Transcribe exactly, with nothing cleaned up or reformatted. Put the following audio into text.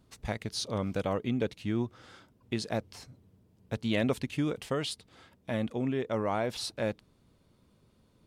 packets um, that are in that queue is at at the end of the queue at first, and only arrives at